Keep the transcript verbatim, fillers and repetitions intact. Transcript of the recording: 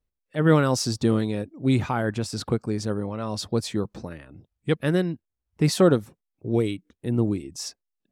everyone else is doing it. We hire just as quickly as everyone else. What's your plan? Yep. And then they sort of wait in the weeds.